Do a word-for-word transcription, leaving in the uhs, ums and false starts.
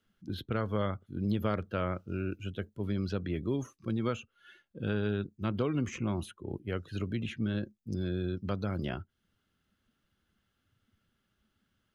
sprawa niewarta, że tak powiem, zabiegów, ponieważ na Dolnym Śląsku, jak zrobiliśmy badania